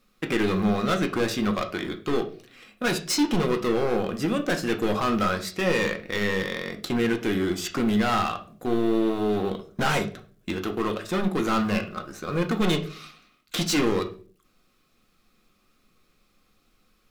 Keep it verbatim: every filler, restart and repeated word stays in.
だけれども、なぜ悔しいのかというと、やっぱり地域のことを自分たちでこう判断して、えー、決めるという仕組みが、こう、ないというところが非常にこう残念なんですよね。特に基地を